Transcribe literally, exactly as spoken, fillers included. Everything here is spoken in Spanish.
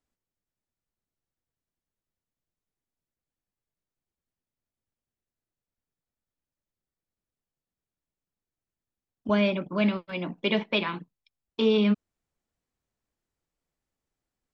Bueno, bueno, bueno, pero espera.